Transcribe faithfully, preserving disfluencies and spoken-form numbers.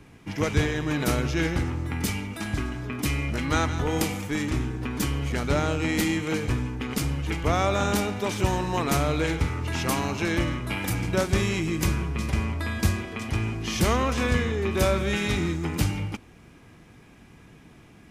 Je dois déménager, mais ma pauvre fille, je viens d'arriver. J'ai pas l'intention de m'en aller, j'ai changé d'avis, changé d'avis.